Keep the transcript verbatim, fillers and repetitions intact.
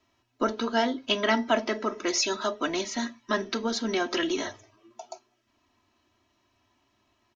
Portugal, en gran parte por presión japonesa, mantuvo su neutralidad.